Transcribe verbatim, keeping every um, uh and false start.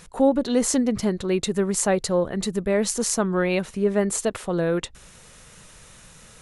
Corbett listened intently to the recital and to the barrister's summary of the events that followed.